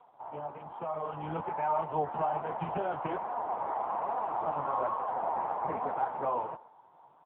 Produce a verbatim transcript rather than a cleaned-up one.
Yeah, I think so. And you look at their overall play, they deserved it. Some of them take it back goal.